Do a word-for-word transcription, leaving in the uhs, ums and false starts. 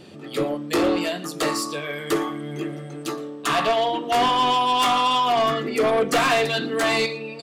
your millions, mister. I don't want your diamond ring.